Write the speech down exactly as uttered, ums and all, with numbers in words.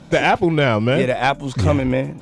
The apple now, man. Yeah, the apple's coming, yeah. man.